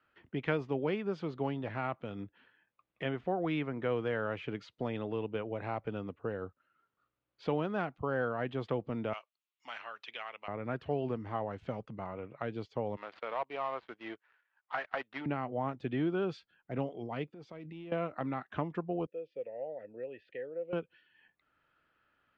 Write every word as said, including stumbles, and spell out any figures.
Because the way this was going to happen, and before we even go there, I should explain a little bit what happened in the prayer. So in that prayer, I just opened up my heart to God about it, and I told him how I felt about it. I just told him, I said, I'll be honest with you, I, I do not want to do this. I don't like this idea. I'm not comfortable with this at all. I'm really scared of it.